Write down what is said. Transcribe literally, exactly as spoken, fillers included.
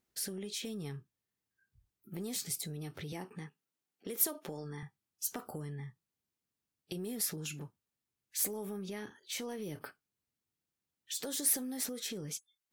С увлечением. Внешность у меня приятная. Лицо полное, спокойное. Имею службу. Словом, я человек. Что же со мной случилось?